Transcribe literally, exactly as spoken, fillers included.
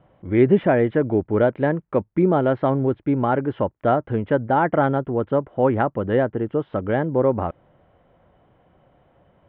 वेधशाळेच्या गोपुरांतल्यान कप्पीमाला सावन वचपी मार्ग सोंपता थंयच्या दाट रानांत वचप हो ह्या पदयात्रेचो सगळ्यांत बरो भाग.